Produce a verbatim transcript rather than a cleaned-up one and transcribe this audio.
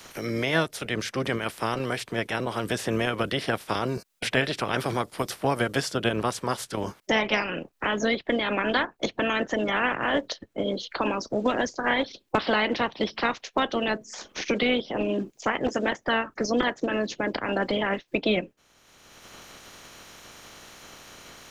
mehr zu dem Studium erfahren, möchten wir gerne noch ein bisschen mehr über dich erfahren. Stell dich doch einfach mal kurz vor, wer bist du denn, was machst du? Sehr gern. Also ich bin die Amanda, ich bin neunzehn Jahre alt, ich komme aus Oberösterreich, mache leidenschaftlich Kraftsport und jetzt studiere ich im zweiten Semester Gesundheitsmanagement an der D H F B G.